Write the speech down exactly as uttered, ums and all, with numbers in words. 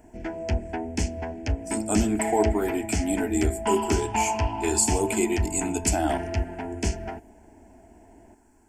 The unincorporated community of Oak Ridge is located in the town.